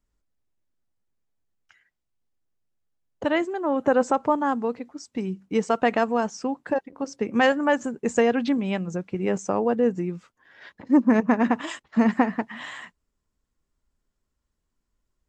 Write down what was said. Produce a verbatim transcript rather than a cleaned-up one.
Três minutos, era só pôr na boca e cuspir. E só pegava o açúcar e cuspir. Mas, mas isso aí era o de menos, eu queria só o adesivo.